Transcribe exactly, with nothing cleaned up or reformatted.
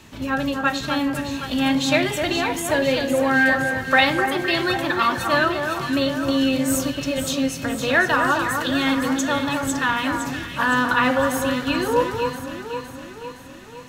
If you have any questions, and share this video so that your friends and family can also make these sweet potato chews for their dogs. And until next time, um, I will see you